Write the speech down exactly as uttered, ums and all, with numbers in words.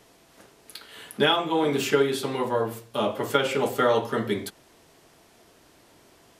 Now I'm going to show you some of our uh, professional ferrule crimping tools.